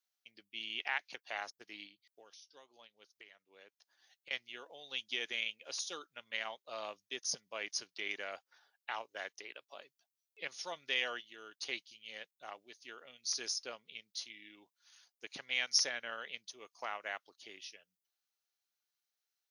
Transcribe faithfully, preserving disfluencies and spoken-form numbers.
to be at capacity or struggling with bandwidth, and you're only getting a certain amount of bits and bytes of data out that data pipe. And from there, you're taking it uh, with your own system into the command center, into a cloud application.